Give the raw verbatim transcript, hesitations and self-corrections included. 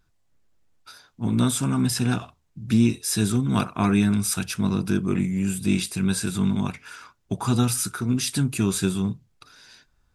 Ondan sonra mesela bir sezon var. Arya'nın saçmaladığı böyle yüz değiştirme sezonu var. O kadar sıkılmıştım ki o sezon.